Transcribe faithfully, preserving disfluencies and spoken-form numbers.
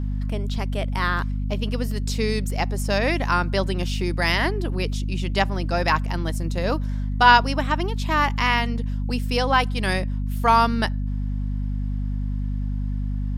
Can check it out. I think it was the Tubes episode, um, Building a Shoe Brand, which you should definitely go back and listen to. But we were having a chat and we feel like, you know, from